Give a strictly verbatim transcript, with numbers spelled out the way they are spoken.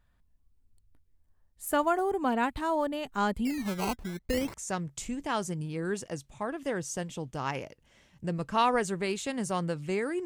સવણુર મરાઠાઓને આધીન હોવાથી pigs some two thousand years as part of their essential diet. The Makah Reservation is on the very